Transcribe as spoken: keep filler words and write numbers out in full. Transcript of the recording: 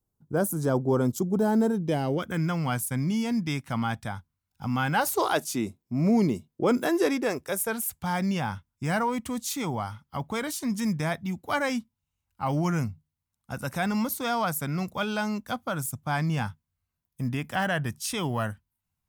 za su jagoranci gudanar da waɗannan wasanni yadda ya kamata. Amma na so a ce mu ne. Wani ɗan jaridan ƙasar Spaniya ya rawaito cewa akwai rashin jin daɗi ƙwarai a wurin a tsakanin masoya wasannin ƙwallon ƙafar Spaniya, inda ya ƙara da cewar